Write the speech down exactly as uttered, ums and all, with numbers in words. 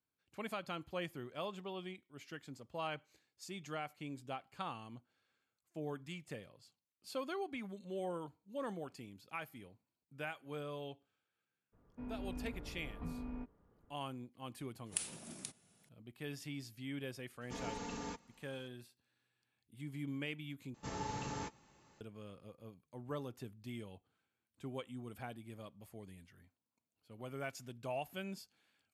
twenty-five time playthrough. Eligibility restrictions apply. See DraftKings dot com for details. So there will be more, one or more teams, I feel, that will that will take a chance on on Tua Tagovailoa uh, because he's viewed as a franchise, because you view maybe you can a bit of a, a, a relative deal to what you would have had to give up before the injury. So whether that's the Dolphins